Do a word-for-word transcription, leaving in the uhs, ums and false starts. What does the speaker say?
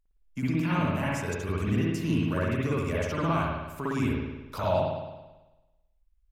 You can count on access to a committed team ready to go the extra mile for you. Call